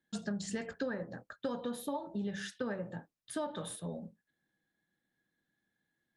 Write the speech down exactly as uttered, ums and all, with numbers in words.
В том числе, кто это? Кто то сон или что это? Цо то сон.